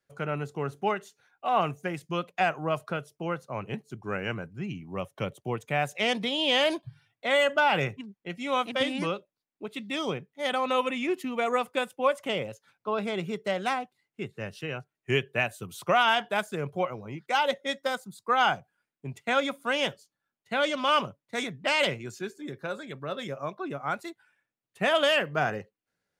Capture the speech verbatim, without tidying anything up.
Cut underscore sports on Facebook, at Rough Cut Sports on Instagram, at the Rough Cut Sportscast. And then everybody, if you're on and Facebook, then, what you doing? Head on over to YouTube at Rough Cut Sportscast. Go ahead and hit that like, hit that share, hit that subscribe. That's the important one. You got to hit that subscribe and tell your friends, tell your mama, tell your daddy, your sister, your cousin, your brother, your uncle, your auntie. Tell everybody